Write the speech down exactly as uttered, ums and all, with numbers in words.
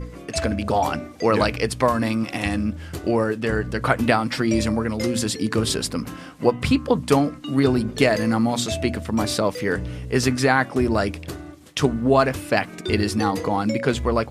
it's going to be gone, or yeah. like it's burning, and or they're they're cutting down trees and we're going to lose this ecosystem. What people don't really get, and I'm also speaking for myself here, is exactly like to what effect it is now gone, because we're like,